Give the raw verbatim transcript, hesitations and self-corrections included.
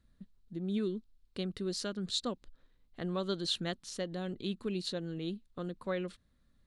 The mule came to a sudden stop, and Mother De Smet sat down equally suddenly on a coil of